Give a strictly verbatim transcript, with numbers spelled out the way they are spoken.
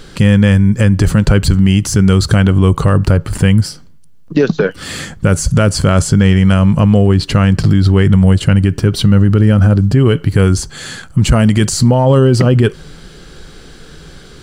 and, and, and different types of meats and those kind of low carb type of things? Yes, sir. That's that's fascinating. I'm I'm always trying to lose weight, and I'm always trying to get tips from everybody on how to do it, because I'm trying to get smaller as I get